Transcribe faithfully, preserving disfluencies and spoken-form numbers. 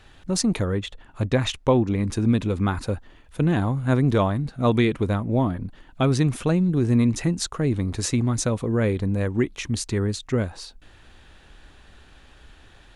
Thus encouraged, I dashed boldly into the middle of matter, for now, having dined, albeit without wine, I was inflamed with an intense craving to see myself arrayed in their rich, mysterious dress.